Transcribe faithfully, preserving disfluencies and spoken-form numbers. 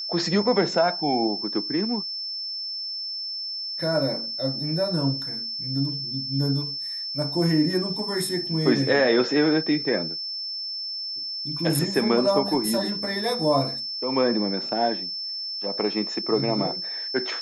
Conseguiu conversar com com o teu primo? Cara, ainda não, cara. Ainda não, ainda não- na correria, não conversei com ele Pois é, ainda. eu, eu, eu te entendo. Essas Inclusive, vou semanas mandar estão uma corridas. mensagem para ele agora. Então mande uma mensagem já para a gente se programar. Aham. Eu te